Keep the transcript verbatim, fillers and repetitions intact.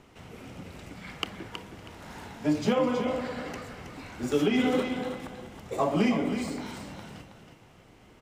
This gentleman is a leader of leaders.